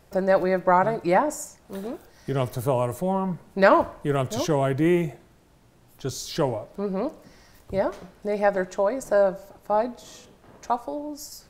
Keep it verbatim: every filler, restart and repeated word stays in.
And that we have brought in, yes. Mm-hmm. You don't have to fill out a form. No. You don't have to nope. show I D. Just show up. Mm-hmm. Yeah. They have their choice of fudge, truffles,